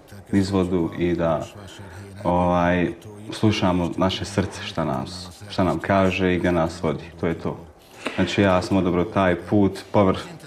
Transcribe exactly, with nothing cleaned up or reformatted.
izvodu i da ovaj, slušamo naše srce šta, nas, šta nam kaže i ga nas vodi. To je to. Znači ja sam odabrao taj put povrh